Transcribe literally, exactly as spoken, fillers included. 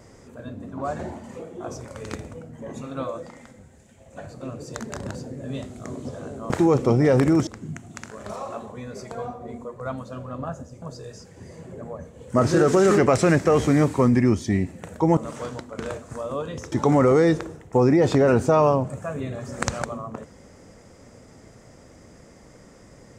diferentes lugares, hace que nosotros, nosotros nos siente, nos siente bien, ¿no? O sea, no tuvo estos días Drews. Y bueno, estamos viendo si incorporamos alguno más, así que es, es bueno. Marcelo, ¿cuál es lo que pasó en Estados Unidos con Driussi? ¿Cómo... No podemos perder jugadores. ¿Y cómo lo ves? ¿Podría llegar el sábado? Está bien, a veces